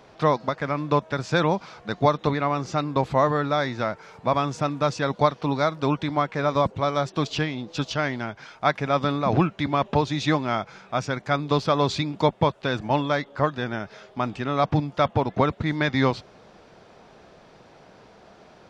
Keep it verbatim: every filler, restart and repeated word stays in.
Va quedando tercero, de cuarto viene avanzando Forever Liza, va avanzando hacia el cuarto lugar, de último ha quedado Applause to China, ha quedado en la última posición, a, acercándose a los cinco postes. Moonlight Garden mantiene la punta por cuerpo y medios.